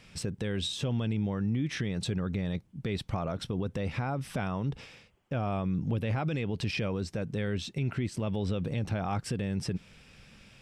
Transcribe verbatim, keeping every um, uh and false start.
is that there's so many more nutrients in organic-based products, but what they have found, um, what they have been able to show is that there's increased levels of antioxidants and